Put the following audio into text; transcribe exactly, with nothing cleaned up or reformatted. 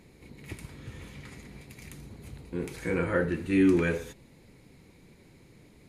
It's kind of hard to do with